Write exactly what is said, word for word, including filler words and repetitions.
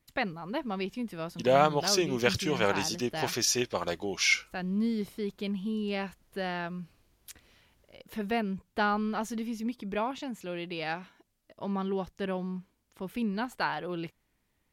spännande. Man vet ju inte vad som kommer hända. Il a amorcé une ouverture vers les idées professées par la gauche. Så nyfikenhet, förväntan. Alltså det finns ju mycket bra känslor i det. Om man låter dem få finnas där och